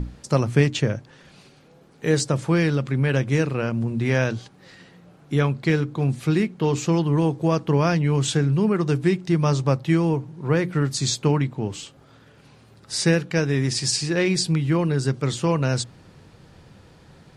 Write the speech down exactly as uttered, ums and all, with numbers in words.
Hasta la fecha, esta fue la Primera Guerra Mundial. Y aunque el conflicto solo duró cuatro años, el número de víctimas batió récords históricos. Cerca de dieciséis millones de personas